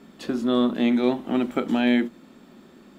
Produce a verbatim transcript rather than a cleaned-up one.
Tizna angle. I'm going to put my